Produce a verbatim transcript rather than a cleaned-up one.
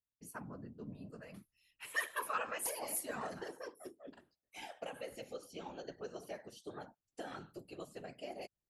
sábado e domingo, né? Para ver se funciona. Para ver se funciona. Depois você acostuma tanto que você vai querer.